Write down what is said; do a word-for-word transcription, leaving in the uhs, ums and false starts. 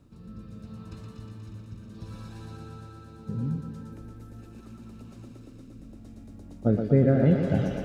¿Cuál será esta?